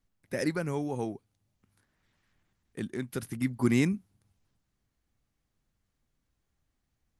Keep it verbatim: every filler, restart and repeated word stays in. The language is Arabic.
تقريبا هو هو. الانتر تجيب جونين